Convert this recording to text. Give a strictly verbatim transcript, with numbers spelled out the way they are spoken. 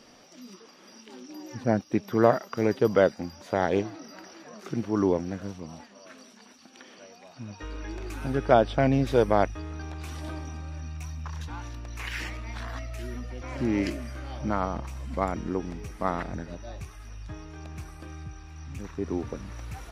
อาจารย์ติดธุระก็เลยจะแบกสายขึ้นภูหลวงนะครับผมบรรยากาศเช้านี้ใส่บาตรที่หน้าบ้านลุงป้านะครับเดี๋ยวไปดูกัน